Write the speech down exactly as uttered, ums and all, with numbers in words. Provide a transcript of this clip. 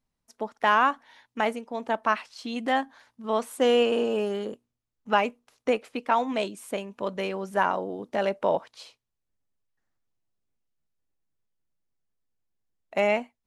transportar, mas em contrapartida você vai ter que ficar um mês sem poder usar o teleporte. É?